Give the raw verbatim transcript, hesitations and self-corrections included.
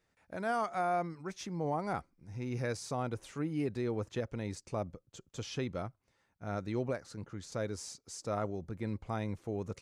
And now um, Richie Mo'unga, he has signed a three-year deal with Japanese club Toshiba. Uh, the All Blacks and Crusaders star will begin playing for the